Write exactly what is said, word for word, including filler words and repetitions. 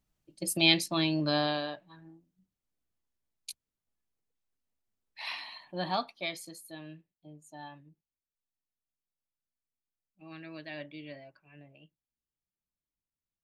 dismantling the um, the healthcare system is. Um, I wonder what that would do to the economy.